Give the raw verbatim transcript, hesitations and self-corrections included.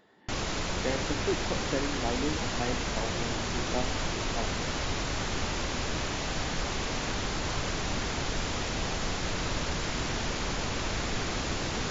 There is a food court selling Milo behind Armenia's house.